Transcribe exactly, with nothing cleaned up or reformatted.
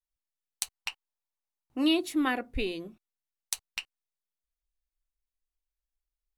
Ng'ich mar piny.